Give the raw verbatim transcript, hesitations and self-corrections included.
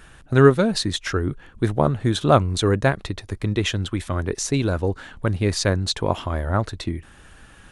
And the reverse is true with one whose lungs are adapted to the conditions we find at sea level when he ascends to a higher altitude.